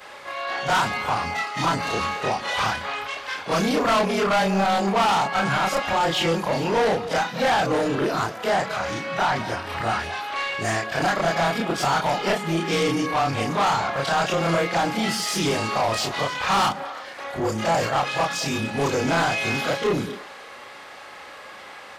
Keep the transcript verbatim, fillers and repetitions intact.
ด้านความมั่นคงปลอดภัยวันนี้เรามีรายงานว่าปัญหาซัพพลายเชนของโลกจะแย่ลงหรืออาจแก้ไขได้อย่างไรและคณะกรรมการที่ปรึกษาของ เอฟ ดี เอ มีความเห็นว่าประชาชนอเมริกันที่เสี่ยงต่อสุขภาพควรได้รับวัคซีนโมเดอร์นาเข็มกระตุ้น